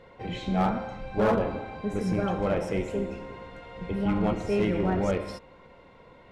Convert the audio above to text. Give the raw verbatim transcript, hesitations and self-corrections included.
Is she not? Well then, listen to what I say to you. If you want to save your wife,